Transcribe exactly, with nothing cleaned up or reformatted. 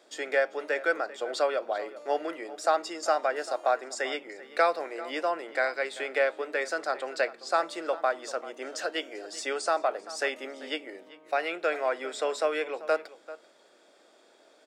全嘅本地居民總收入為澳門元三千三百一十八點四億元，較同年以當年價計算嘅本地生產總值三千六百二十二點七億元少三百零四點二億元，反映對外要素收益錄得